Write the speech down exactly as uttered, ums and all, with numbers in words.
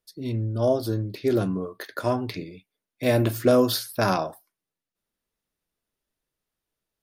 in northern Tillamook County and flows south.